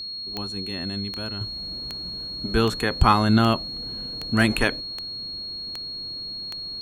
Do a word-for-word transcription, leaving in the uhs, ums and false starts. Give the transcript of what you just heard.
It wasn't getting any better. Bills kept piling up. Rent kept